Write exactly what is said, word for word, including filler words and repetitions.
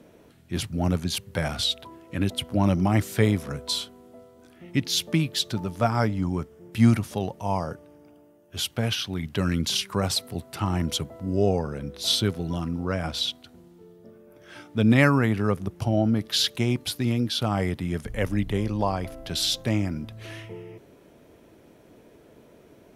is one of his best, and it's one of my favorites. It speaks to the value of beautiful art, especially during stressful times of war and civil unrest. The narrator of the poem escapes the anxiety of everyday life to stand